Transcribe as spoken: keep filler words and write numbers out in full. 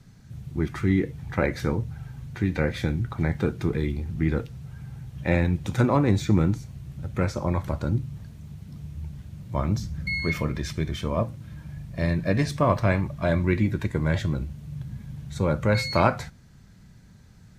with three triaxial, three direction connected to a reader. And to turn on the instruments, I press the on off button once, wait for the display to show up, and at this point of time I am ready to take a measurement. So I press start,